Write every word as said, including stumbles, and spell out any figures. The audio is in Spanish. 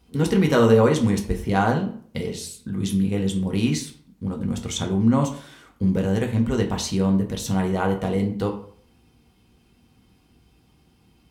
Nuestro invitado de hoy es muy especial, es Luis Miguel Esmorís, uno de nuestros alumnos, un verdadero ejemplo de pasión, de personalidad, de talento.